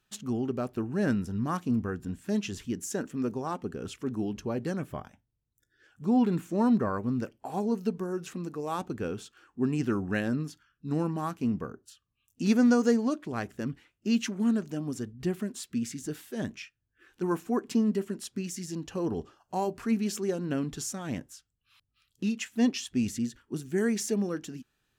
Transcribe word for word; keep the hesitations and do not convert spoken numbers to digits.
asked Gould about the wrens and mockingbirds and finches he had sent from the Galapagos for Gould to identify. Gould informed Darwin that all of the birds from the Galapagos were neither wrens nor mockingbirds. Even though they looked like them, each one of them was a different species of finch. There were fourteen different species in total, all previously unknown to science. Each finch species was very similar to the